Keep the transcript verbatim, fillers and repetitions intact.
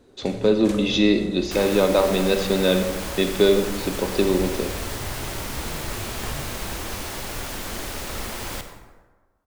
ne sont pas obligés de servir l'armée nationale, mais peuvent se porter volontaires.